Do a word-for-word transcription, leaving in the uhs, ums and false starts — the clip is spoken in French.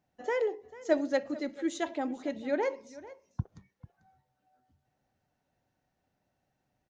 Ça vous a coûté plus cher qu'un bouquet de violettes?